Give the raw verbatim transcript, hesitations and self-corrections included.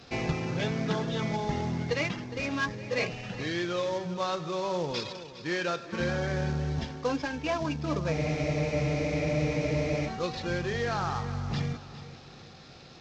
Prendo mi amor. Tres, tres más tres. Y dos más dos, diera tres. Con Santiago Iturbe. No sería